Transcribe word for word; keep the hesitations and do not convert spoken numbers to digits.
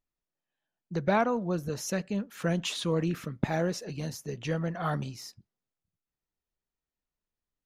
The battle was the second French sortie from Paris against the German armies.